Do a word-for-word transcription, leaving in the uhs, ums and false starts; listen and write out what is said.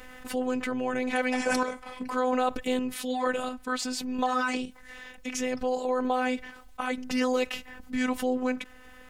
full winter morning, having gr- grown up in Florida versus my example or my idyllic, beautiful winter